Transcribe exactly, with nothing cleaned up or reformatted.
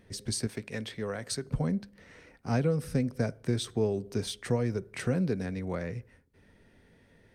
specific entry or exit point. I don't think that this will destroy the trend in any way.